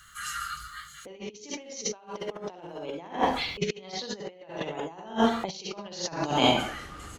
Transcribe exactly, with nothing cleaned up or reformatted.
L'edifici principal té portal adovellat i finestres de pedra treballada, així com les cantoneres.